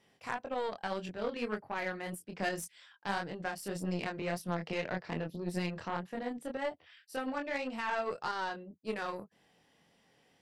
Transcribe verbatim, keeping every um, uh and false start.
capital eligibility requirements because um, investors in the M B S market are kind of losing confidence a bit. So I'm wondering how, um, you know,